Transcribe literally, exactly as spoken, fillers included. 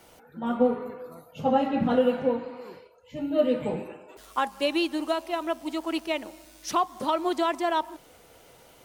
মাগো সবাইকে ভালো রেখো, সুন্দর রেখো। আর দেবী দুর্গাকে আমরা পুজো করি কেন? সব ধর্ম যার যার